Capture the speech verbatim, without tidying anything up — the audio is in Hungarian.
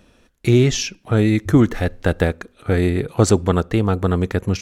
és küldhettetek azokban a témákban, amiket most